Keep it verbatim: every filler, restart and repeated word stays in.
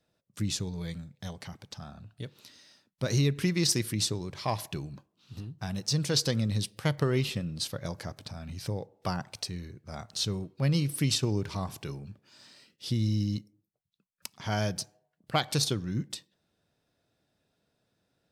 free soloing El Capitan. Yep. But he had previously free soloed Half Dome. Mm-hmm. And it's interesting, in his preparations for El Capitan, he thought back to that. So when he free soloed Half Dome, he had practiced a route